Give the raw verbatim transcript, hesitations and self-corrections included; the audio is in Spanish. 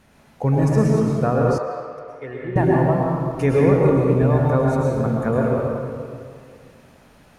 Con estos resultados, el Vila Nova quedó eliminado a causa del marcador.